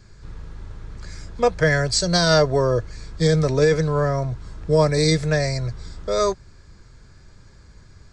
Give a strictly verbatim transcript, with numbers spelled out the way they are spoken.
My parents and I were in the living room one evening. Oh,